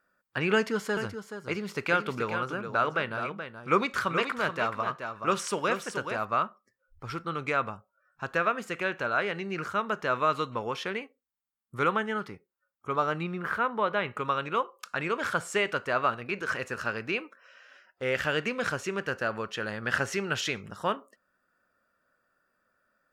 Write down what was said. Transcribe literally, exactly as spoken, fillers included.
אני לא הייתי עושה זה. הייתי מסתכל על טובלרון הזה בארבע עיניים, לא מתחמק מהתאווה, לא שורף את התאווה, פשוט לא נוגע בה. התאווה מסתכלת עליי, אני נלחם בתאווה הזאת בראש שלי, ולא מעניין אותי. כלומר, אני נלחם בו עדיין. כלומר, אני לא, אני לא מכסה את התאווה. נגיד אצל חרדים, חרדים מכסים את התאוות שלהם, מכסים נשים, נכון?